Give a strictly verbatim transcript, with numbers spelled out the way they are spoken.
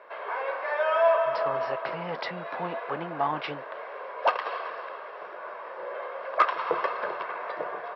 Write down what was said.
until there's a clear two-point winning margin.